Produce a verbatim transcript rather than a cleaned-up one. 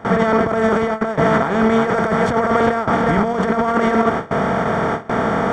പറയുകയാണ് ആത്മീയത കച്ചവടമല്ല, വിമോചനമാണ് എന്ന്.